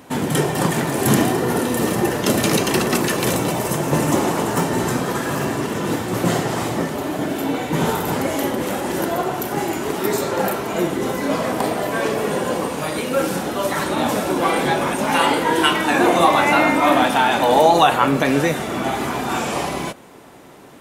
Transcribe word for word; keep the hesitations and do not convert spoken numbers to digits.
係咯，我話埋晒，我話埋晒啊！我喂，肯定先。